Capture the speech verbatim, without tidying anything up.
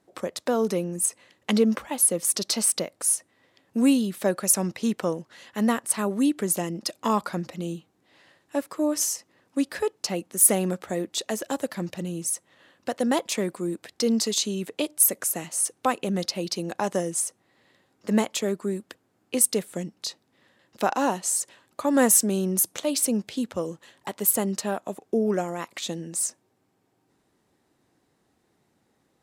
corporate buildings and impressive statistics. We focus on people, and that's how we present our company. Of course, we could take the same approach as other companies, but the Metro Group didn't achieve its success by imitating others. The Metro Group is different. For us, commerce means placing people at the centre of all our actions.